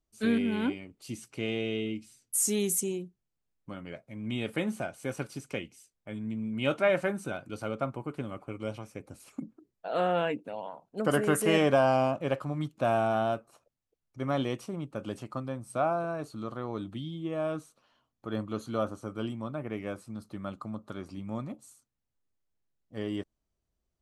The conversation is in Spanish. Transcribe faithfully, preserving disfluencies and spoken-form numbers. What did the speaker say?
Ujú. sé, cheesecakes. Sí, sí. Bueno, mira, en mi defensa sé hacer cheesecakes. En mi, mi otra defensa los hago tan poco que no me acuerdo las recetas. Ay, no, no Pero puede creo que ser. era, era como mitad crema de leche y mitad leche condensada. Eso lo revolvías. Por ejemplo, si lo vas a hacer de limón, agregas, si no estoy mal, como tres limones. Eh,